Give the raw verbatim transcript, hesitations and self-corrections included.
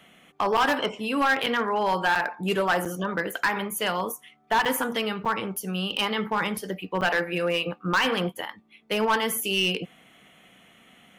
A lot of, if you are in a role that utilizes numbers, I'm in sales, that is something important to me and important to the people that are viewing my LinkedIn. They want to see